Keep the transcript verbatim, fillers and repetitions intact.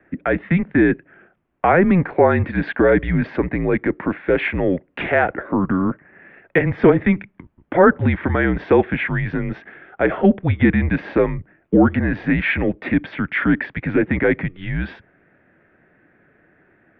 I think that I'm inclined to describe you as something like a professional cat herder. And so I think partly for my own selfish reasons, I hope we get into some organizational tips or tricks because I think I could use